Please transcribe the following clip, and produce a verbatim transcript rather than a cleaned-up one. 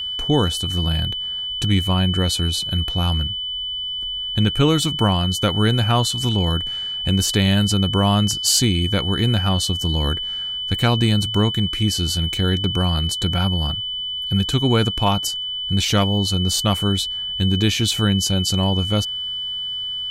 poorest of the land, to be vine dressers and plowmen. And the pillars of bronze that were in the house of the Lord, and the stands and the bronze sea that were in the house of the Lord, the Chaldeans broke in pieces and carried the bronze to Babylon. And they took away the pots, and the shovels, and the snuffers, and the dishes for incense, and all the vessels.